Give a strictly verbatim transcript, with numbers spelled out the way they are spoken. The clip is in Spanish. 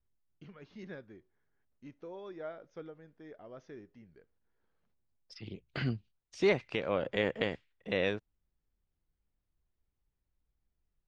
Imagínate. Y todo ya solamente a base de Tinder. Sí, sí, es que o- eh, eh, es